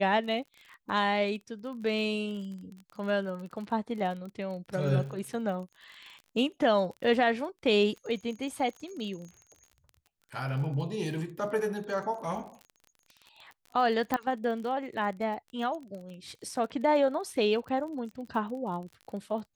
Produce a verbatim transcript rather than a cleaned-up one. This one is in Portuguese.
né? Aí tudo bem, como é o nome? Compartilhar, não tenho um problema com É. isso, não. Então, eu já juntei oitenta e sete mil. Caramba, um bom dinheiro. Eu vi que tá pretendendo pegar qual carro? Olha, eu tava dando olhada em alguns, só que daí eu não sei, eu quero muito um carro alto, confortável.